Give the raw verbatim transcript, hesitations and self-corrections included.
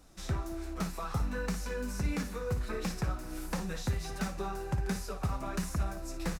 Beim Verhandeln sind sie wirklich tough. Von der Schicht aber bis zur Arbeitszeit.